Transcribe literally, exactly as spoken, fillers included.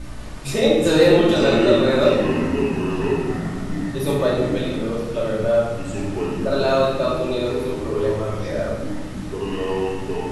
Sí, se ve muchos alrededor. Es un país muy peligroso, la verdad. Para el lado de Estados Unidos es un problema real.